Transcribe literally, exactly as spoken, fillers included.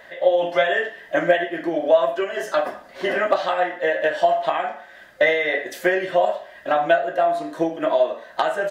all breaded and ready to go. What I've done is I've heated up a, high, a, a hot pan, uh, it's fairly hot, and I've melted down some coconut oil. As I've